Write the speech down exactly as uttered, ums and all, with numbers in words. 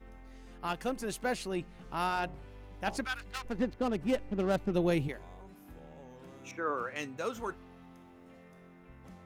Uh, Clemson especially, uh, that's about as tough as it's going to get for the rest of the way here. Sure, and those were